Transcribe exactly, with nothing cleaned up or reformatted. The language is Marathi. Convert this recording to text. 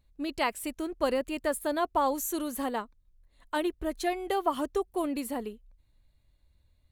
मी टॅक्सीतून परत येत असताना पाऊस सुरू झाला आणि प्रचंड वाहतूक कोंडी झाली.